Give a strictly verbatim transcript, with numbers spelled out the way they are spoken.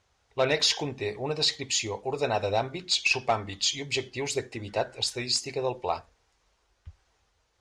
L'annex conté una descripció ordenada d'àmbits, subàmbits i objectius d'activitat estadística del Pla.